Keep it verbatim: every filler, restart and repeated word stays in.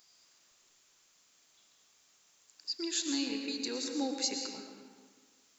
смешные видео с мопсиком